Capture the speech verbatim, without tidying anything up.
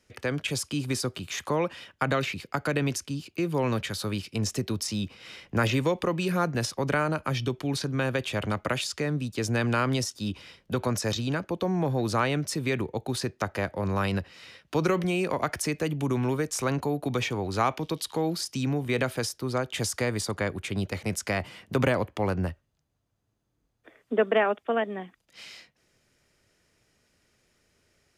českých vysokých škol a dalších akademických i volnočasových institucí. Naživo probíhá dnes od rána až do půl sedmé večer na pražském Vítězném náměstí. Do konce října potom mohou zájemci vědu okusit také online. Podrobněji o akci teď budu mluvit s Lenkou Kubešovou Zápotockou z týmu Vědafestu za České vysoké učení technické. Dobré odpoledne. Dobré odpoledne.